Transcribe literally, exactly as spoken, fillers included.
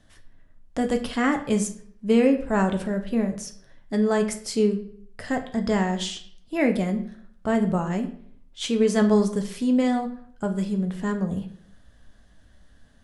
that the cat is very proud of her appearance and likes to cut a dash. Here again, by the by, she resembles the female of the human family.